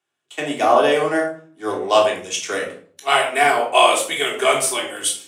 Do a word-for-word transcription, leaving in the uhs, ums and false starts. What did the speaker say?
Kenny Golladay owner, you're loving this trade. All right, now, uh, speaking of gunslingers,